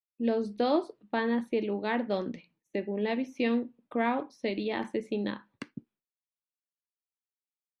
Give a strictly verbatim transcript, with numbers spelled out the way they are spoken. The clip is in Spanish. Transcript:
Los dos van hacia el lugar donde, según la visión, Crow sería asesinado.